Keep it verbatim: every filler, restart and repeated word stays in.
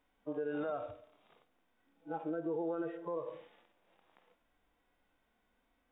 الحمد لله نحمده ونشكره